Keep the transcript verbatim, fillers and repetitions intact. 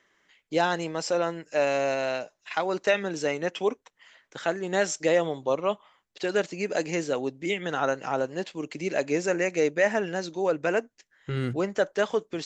يعني مثلا آه، حاول تعمل زي نتورك، تخلي ناس جاية من بره بتقدر تجيب أجهزة وتبيع من على على النتورك دي الأجهزة اللي هي جايباها لناس جوه البلد، امم. وانت بتاخد